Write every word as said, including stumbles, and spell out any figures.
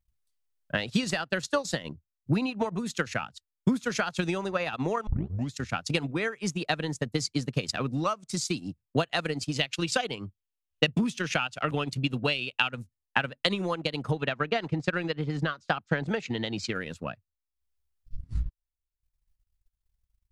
Uh, he's out there still saying, we need more booster shots. Booster shots are the only way out. More and more booster shots. Again, where is the evidence that this is the case? I would love to see what evidence he's actually citing that booster shots are going to be the way out of out of anyone getting COVID ever again, considering that it has not stopped transmission in any serious way.